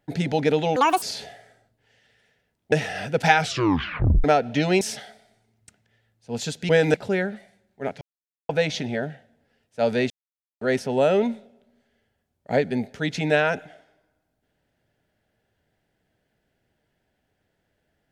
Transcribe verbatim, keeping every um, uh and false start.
people get a little nervous. The pastor about doing. So let's just be in the clear. We're not talking about salvation here. Salvation, grace alone. Right? Been preaching that.